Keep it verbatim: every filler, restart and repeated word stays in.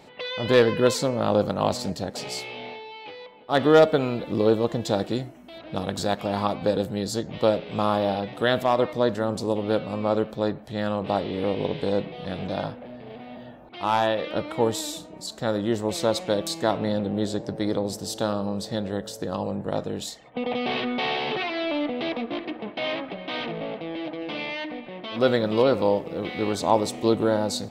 I'm David Grissom, and I live in Austin, Texas. I grew up in Louisville, Kentucky. Not exactly a hotbed of music, but my uh, grandfather played drums a little bit, my mother played piano by ear a little bit, and uh, I, of course, it's kind of the usual suspects, got me into music, the Beatles, the Stones, Hendrix, the Allman Brothers. Living in Louisville, there was all this bluegrass and